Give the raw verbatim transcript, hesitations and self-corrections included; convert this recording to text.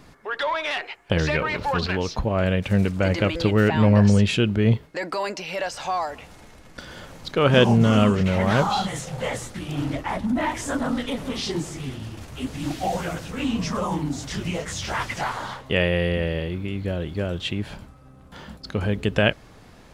We're going in. There we go. It was a little quiet. I turned it back up to where it normally should be. They're going to hit us hard. Let's go ahead and uh, renew lives. Vespene at maximum efficiency. If you order three drones to the extractor. Yeah, yeah, yeah, yeah. You, you got it. You got it, Chief. Let's go ahead and get that